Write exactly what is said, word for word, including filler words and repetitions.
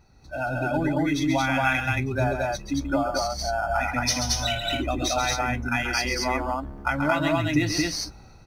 Uh, the only reason why I like to do that is because uh, I can uh, to the other side and I see run. I'm running this